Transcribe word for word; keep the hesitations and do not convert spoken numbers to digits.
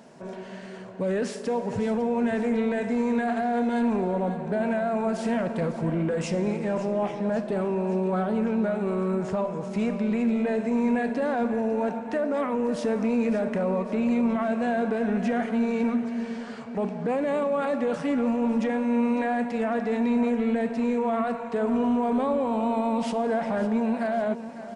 ويستغفرون للذين آمنوا ربنا وسعت كل شيء رحمة وعلما فاغفر للذين تابوا واتبعوا سبيلك وقهم عذاب الجحيم ربنا وأدخلهم جنات عدن التي وعدتهم ومن صلح من آبائهم